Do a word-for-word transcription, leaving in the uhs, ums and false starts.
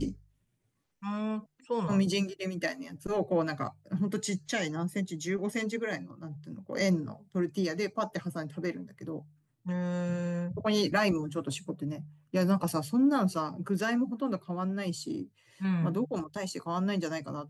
うん、そうなんだ。みじん切りみたいなやつを、こうなんか、ほんとちっちゃい何センチ、じゅうごセンチぐらいの、なんていうの、こう円のトルティーヤでパッて挟んで食べるんだけど、へえ、そこにライムをちょっと絞ってね。いや、なんかさ、そんなんさ、具材もほとんど変わんないし、まあ、うん。どこも大して変わんないんじゃないかな